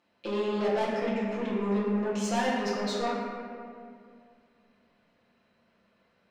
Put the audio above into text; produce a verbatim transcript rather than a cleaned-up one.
Et il n'y a pas que du coup les mauvais moments qui s'arrêtent, parce qu'en soi,